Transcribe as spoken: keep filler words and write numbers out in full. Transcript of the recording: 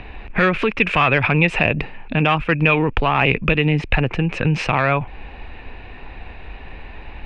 Her afflicted father hung his head, and offered no reply but in his penitence and sorrow.